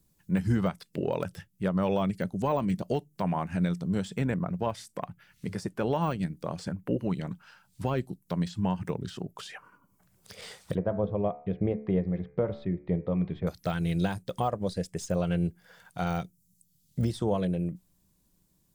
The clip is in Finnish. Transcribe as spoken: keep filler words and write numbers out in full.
ne hyvät puolet ja me ollaan ikään kuin valmiita ottamaan häneltä myös enemmän vastaan, mikä sitten laajentaa sen puhujan vaikuttamismahdollisuuksia. Eli tämä voisi olla, jos miettii esimerkiksi pörssiyhtiön toimitusjohtajaa, niin lähtöarvoisesti sellainen ää, visuaalinen